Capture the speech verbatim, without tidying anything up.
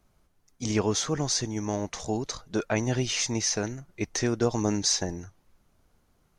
Il y reçoit l'enseignement entre autres de Heinrich Nissen et Theodor Mommsen.